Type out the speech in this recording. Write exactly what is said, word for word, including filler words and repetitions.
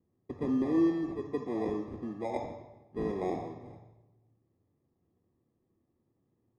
with the names of the boys who lost their lives.